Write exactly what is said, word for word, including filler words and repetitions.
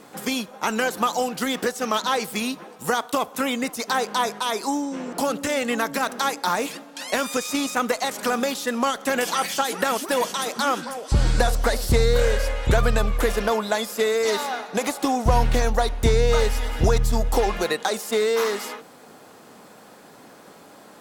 V, I nurse my own drip, it's in my I V. Wrapped up three nitty I, I, I, ooh. Containing, I got I, I. Emphasis, I'm the exclamation mark, turn it upside down, still I am. That's crisis, driving them crazy, no licenses. Niggas too wrong, can't write this. Way too cold with it, ISIS.